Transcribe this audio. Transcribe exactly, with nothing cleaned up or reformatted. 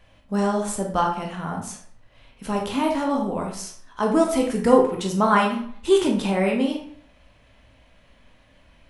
Well, said Blockhead Hans, if I can't have a horse, I will take the goat which is mine. He can carry me.